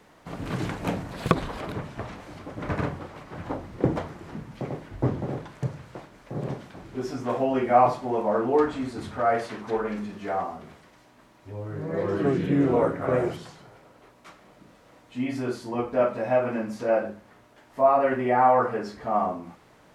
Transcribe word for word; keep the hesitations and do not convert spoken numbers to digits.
This is the Holy Gospel of our Lord Jesus Christ according to John. Glory to you, Lord Christ. Jesus looked up to heaven and said, Father, the hour has come.